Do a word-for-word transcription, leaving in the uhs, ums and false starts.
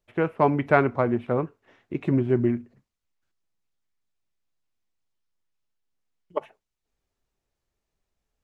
Son bir tane paylaşalım. İkimiz bir.